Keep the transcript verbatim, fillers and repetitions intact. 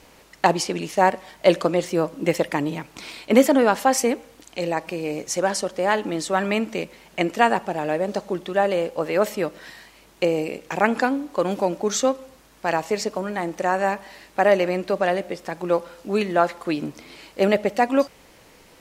a visibilizar el comercio de cercanía. En esta nueva fase, en la que se va a sortear mensualmente entradas para los eventos culturales o de ocio, eh, arrancan con un concurso para hacerse con una entrada para el evento, para el espectáculo We Love Queen. Es un espectáculo